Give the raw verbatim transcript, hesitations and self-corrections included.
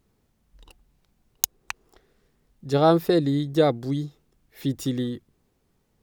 Jagam feli, jabui, fitili.